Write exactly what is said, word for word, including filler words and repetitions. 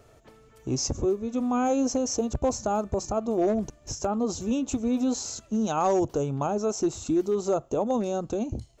Esse foi o vídeo mais recente postado, postado ontem. Está nos vinte vídeos em alta e mais assistidos até o momento, hein?